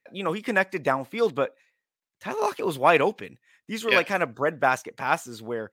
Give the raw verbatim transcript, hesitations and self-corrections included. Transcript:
you know, he connected downfield, but Tyler Lockett was wide open. These were yeah. like kind of breadbasket passes where